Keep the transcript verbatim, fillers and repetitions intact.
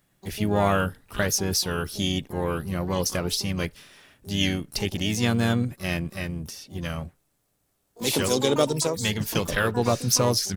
if you are Crisis or Heat or, you know, well-established team, like, do you take it easy on them and, and you know, make show, them feel good about themselves? Make them feel terrible about themselves? Because